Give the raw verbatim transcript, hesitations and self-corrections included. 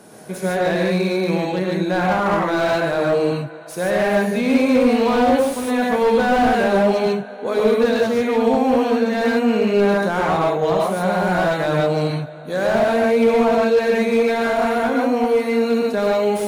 فلن يضل أعمالهم سيهديهم ويصلح بالهم ويدخلهم الجنة عرفها لهم. يا أيها الذين